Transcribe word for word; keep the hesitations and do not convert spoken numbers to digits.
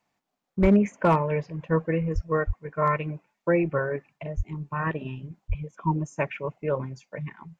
Many scholars interpreted his work regarding Freyberg as embodying his homosexual feelings for him.